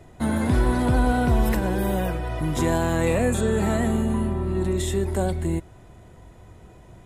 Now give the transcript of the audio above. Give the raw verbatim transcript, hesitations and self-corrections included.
जायज़ है रिश्ता।